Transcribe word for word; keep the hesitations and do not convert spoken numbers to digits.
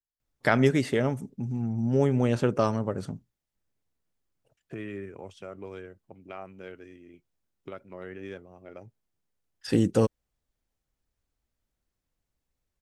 Cambios que hicieron muy, muy acertados, me parece. Sí, o sea, lo de Homelander y Black Noir y demás, ¿verdad? Sí, todo.